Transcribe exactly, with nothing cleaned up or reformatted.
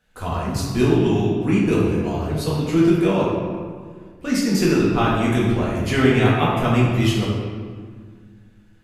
Kinds build or rebuild their lives on the truth of God. Please consider the part you can play during our upcoming vision.